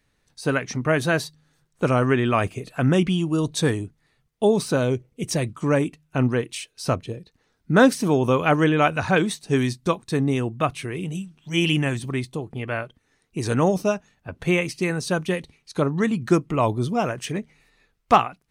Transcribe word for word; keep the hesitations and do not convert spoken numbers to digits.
selection process that I really like it, and maybe you will too. Also, it's a great and rich subject. Most of all, though, I really like the host, who is Doctor Neil Buttery, and he really knows what he's talking about. He's an author, a PhD in the subject. He's got a really good blog as well, actually. But